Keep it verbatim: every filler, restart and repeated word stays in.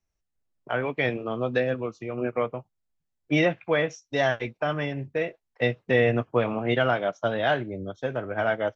algo que no nos deje el bolsillo muy roto. Y después directamente este, nos podemos ir a la casa de alguien, no sé, tal vez a la casa